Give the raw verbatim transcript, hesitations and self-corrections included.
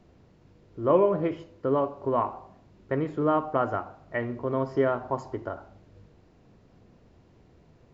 Lorong H Telok Kurau Peninsula Plaza and Connexion Hospital